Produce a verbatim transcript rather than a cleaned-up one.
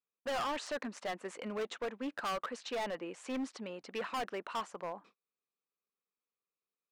There are circumstances in which what we call Christianity seems to me to be hardly possible.